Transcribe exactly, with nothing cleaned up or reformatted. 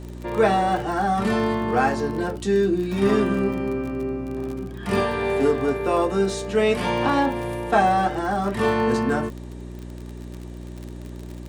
ground, rising up to you, filled with all the strength I've found. There's nothing